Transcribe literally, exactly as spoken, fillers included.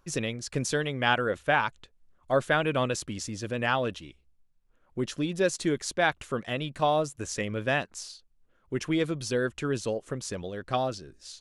reasonings concerning matter of fact are founded on a species of analogy, which leads us to expect from any cause the same events, which we have observed to result from similar causes.